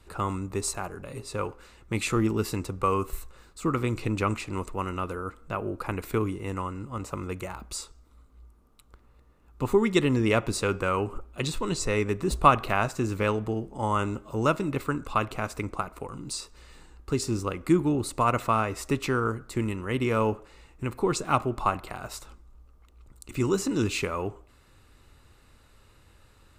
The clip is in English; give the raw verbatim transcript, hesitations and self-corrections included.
come this Saturday. So make sure you listen to both sort of in conjunction with one another. That will kind of fill you in on, on some of the gaps. Before we get into the episode, though, I just want to say that this podcast is available on eleven different podcasting platforms. Places like Google, Spotify, Stitcher, TuneIn Radio, and of course, Apple Podcast. If you listen to the show,